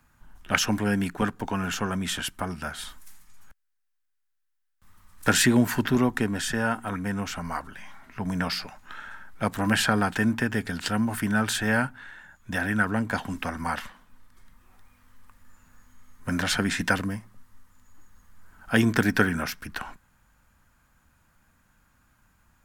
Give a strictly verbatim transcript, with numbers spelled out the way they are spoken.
la sombra de mi cuerpo con el sol a mis espaldas. Persigo un futuro que me sea al menos amable, luminoso, la promesa latente de que el tramo final sea de arena blanca junto al mar. ¿Vendrás a visitarme? Hay un territorio inhóspito.